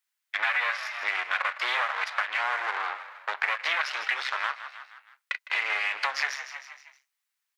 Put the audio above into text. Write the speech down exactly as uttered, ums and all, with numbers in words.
en áreas de narrativa o español o, o creativas incluso, ¿no? Eh, entonces,